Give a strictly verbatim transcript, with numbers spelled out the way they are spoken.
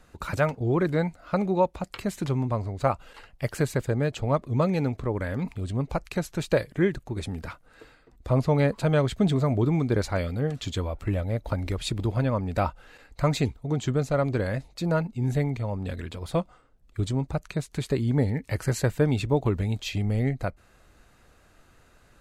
가장 오래된 한국어 팟캐스트 전문 방송사 엑스에스에프엠의 종합 음악 예능 프로그램 요즘은 팟캐스트 시대를 듣고 계십니다. 방송에 참여하고 싶은 지구상 모든 분들의 사연을 주제와 분량에 관계없이 모두 환영합니다. 당신 혹은 주변 사람들의 진한 인생 경험 이야기를 적어서 요즘은 팟캐스트 시대 이메일 엑스에스에프엠 이십오 골뱅이 지메일 닷